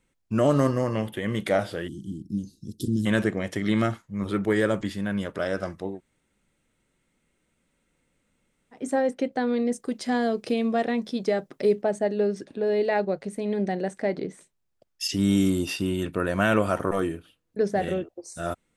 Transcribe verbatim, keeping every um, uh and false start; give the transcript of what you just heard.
No, no, no, no, estoy en mi casa y, y- y es que imagínate con este clima no se puede ir a la piscina ni a playa tampoco. Y sabes que también he escuchado que en Barranquilla eh, pasa los, lo del agua, que se inundan las calles, Sí, sí, el problema de los arroyos. los Eh, arroyos.